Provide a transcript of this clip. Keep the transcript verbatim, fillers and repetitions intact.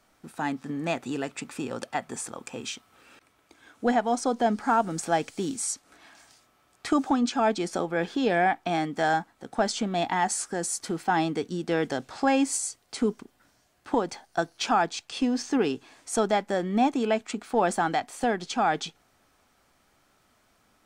We find the net electric field at this location. We have also done problems like these. Two-point charges over here, and uh, the question may ask us to find either the place to put a charge Q three so that the net electric force on that third charge